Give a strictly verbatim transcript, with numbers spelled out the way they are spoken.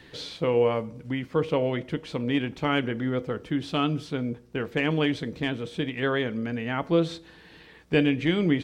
So uh, we, first of all, we took some needed time to be with our two sons and their families in Kansas City area and Minneapolis. Then in June, we